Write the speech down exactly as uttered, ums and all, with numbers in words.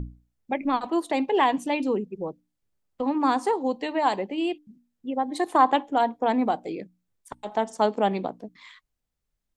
But वहां पे उस टाइम पे लैंडस्लाइड्स हो रही थी बहुत। तो हम वहां से होते हुए आ रहे थे। ये ये बात भी शायद सात आठ पुरानी पुरानी बात है, ये सात आठ साल पुरानी बात है।